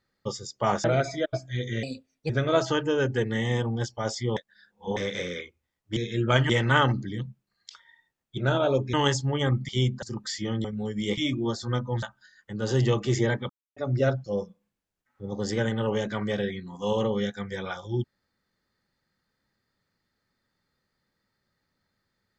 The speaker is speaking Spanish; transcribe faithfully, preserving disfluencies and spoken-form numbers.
los espacios. Gracias. Eh, eh, yo tengo la suerte de tener un espacio, o, eh, eh, bien- el baño bien amplio. Y nada, lo que no es muy antigua, construcción es muy viejo, es una cosa. Entonces yo quisiera ca- cambiar todo. Cuando consiga dinero voy a cambiar el inodoro, voy a cambiar la ducha.